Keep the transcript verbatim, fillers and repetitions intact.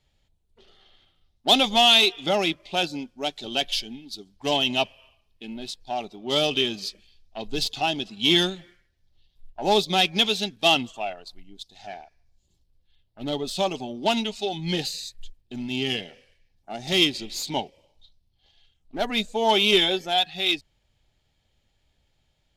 One of my very pleasant recollections of growing up in this part of the world is of this time of the year, of those magnificent bonfires we used to have. And there was sort of a wonderful mist in the air, a haze of smoke. And every four years, that haze